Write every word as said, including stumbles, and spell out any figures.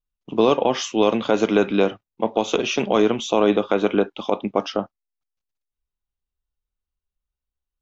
Болар аш-суларны хәзерләделәр, апасы өчен аерым сарай да хәзерләтте хатын патша.